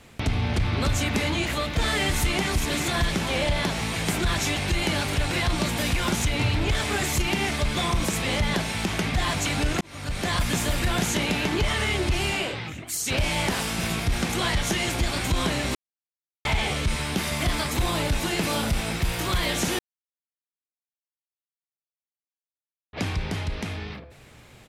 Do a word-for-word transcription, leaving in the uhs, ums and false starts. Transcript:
Но тебе не хватает сил сказать нет. Значит, ты откровенно сдаешься и не проси потом свет. Дай тебе руку, когда ты сорвешься, и не вини всех. Твоя жизнь — это твой выбор. Это твой выбор, твоя жизнь.